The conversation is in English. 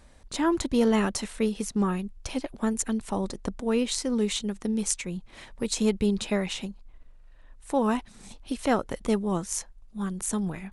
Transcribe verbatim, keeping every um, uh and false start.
Charmed to be allowed to free his mind, Ted at once unfolded the boyish solution of the mystery which he had been cherishing, for he felt that there was one somewhere.